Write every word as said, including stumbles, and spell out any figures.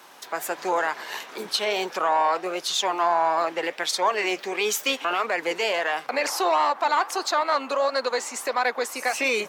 Spazzatura in centro dove ci sono delle persone, dei turisti, non è un bel vedere. Nel suo palazzo c'è un androne dove sistemare questi ca- sì,